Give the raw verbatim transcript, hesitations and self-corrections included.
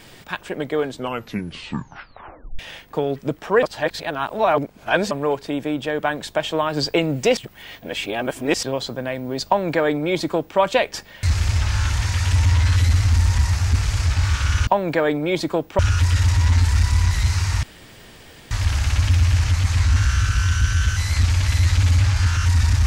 Patrick McGowan's nineteen sixty called The Pritex, and well, and on Raw T V, Joe Banks specialises in disc, and the Shiema from this is also the name of his ongoing musical project. Ongoing musical pro.